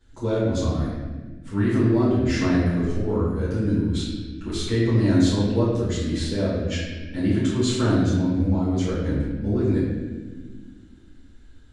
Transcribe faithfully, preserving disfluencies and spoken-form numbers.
Glad was I, for even London shrank with horror at the news, to escape a man so bloodthirsty, savage, and even to his friends, among whom I was reckoned, malignant.